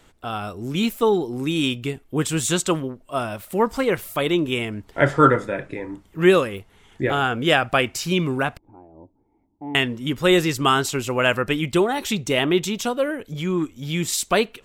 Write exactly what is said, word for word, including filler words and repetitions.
uh, Lethal League, which was just a uh, four-player fighting game. I've heard of that game. Really? Yeah. Um, yeah, by Team Reptile. And you play as these monsters or whatever, but you don't actually damage each other. You you spike